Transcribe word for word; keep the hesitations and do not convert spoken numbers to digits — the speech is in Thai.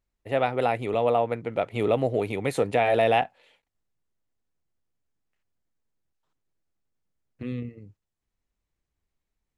ใช่ป่ะเวลาหิวเราเรามันเป็นแบบหิวแล้วโมโหหิวไม่สนใจอะไรแล้วอืม